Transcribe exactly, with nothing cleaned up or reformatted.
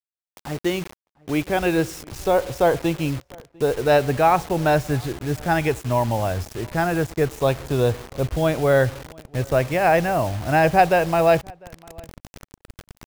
I think we kind of just start start thinking the, that the gospel message just kind of gets normalized. It kind of just gets like to the, the point where it's like, yeah, I know. And I've had that in my life